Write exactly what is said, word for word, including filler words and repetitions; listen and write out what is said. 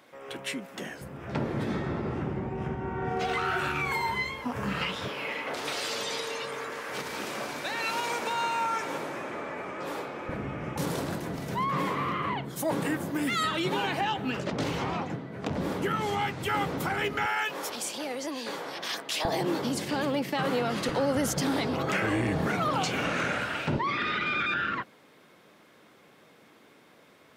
to cheat death. What are you? Man overboard! Forgive me! Now you gotta help me! You want your payment? He's here, isn't he? I'll kill him. He's finally found you after all this time. Payment.